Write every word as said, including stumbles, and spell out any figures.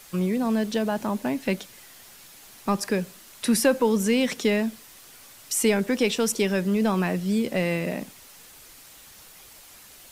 ennuyeux dans notre job à temps plein. Fait que, en tout cas, tout ça pour dire que c'est un peu quelque chose qui est revenu dans ma vie. Euh,